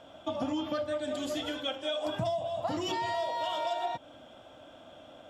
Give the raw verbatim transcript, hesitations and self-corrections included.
दुरूद पढ़ते कंजूसी क्यों करते हो? उठो दुरूद पढ़ो।